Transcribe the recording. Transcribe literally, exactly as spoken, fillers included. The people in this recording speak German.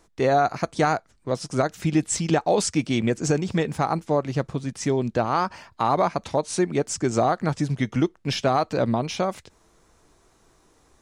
der hat ja, du hast es gesagt, viele Ziele ausgegeben. Jetzt ist er nicht mehr in verantwortlicher Position da, aber hat trotzdem jetzt gesagt, nach diesem geglückten Start der Mannschaft,